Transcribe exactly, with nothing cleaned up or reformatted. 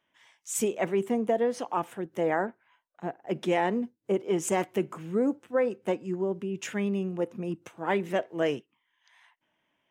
See everything that is offered there. Uh, again, it is at the group rate that you will be training with me privately.